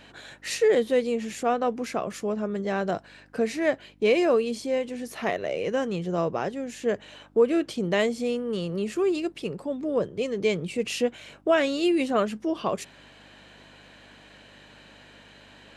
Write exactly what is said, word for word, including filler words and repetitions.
是最近是刷到不少说他们家的，可是也有一些就是踩雷的，你知道吧？就是我就挺担心你，你说一个品控不稳定的店，你去吃，万一遇上的是不好吃。